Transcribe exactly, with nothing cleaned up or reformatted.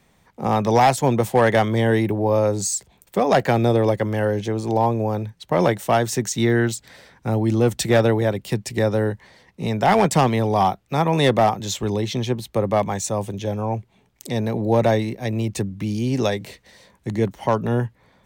Uh, the last one before I got married was, felt like another, like a marriage. It was a long one. It's probably like five, six years. Uh, we lived together. We had a kid together. And that one taught me a lot, not only about just relationships, but about myself in general and what I, I need to be, like a good partner.